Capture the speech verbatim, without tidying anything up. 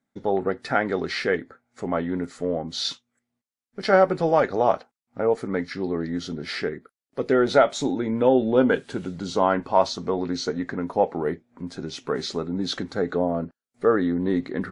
simple rectangular shape for my unit forms, which I happen to like a lot. I often make jewelry using this shape. But there is absolutely no limit to the design possibilities that you can incorporate into this bracelet, and these can take on very unique, intricate